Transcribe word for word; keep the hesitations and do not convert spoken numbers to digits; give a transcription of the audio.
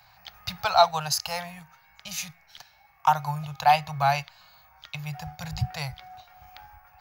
People are gonna scam you if you are going to try to buy with a predicted